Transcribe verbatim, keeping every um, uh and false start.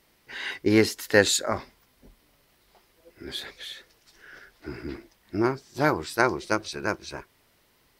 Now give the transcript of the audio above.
Jest też, o. No dobrze. No załóż, załóż, dobrze, dobrze.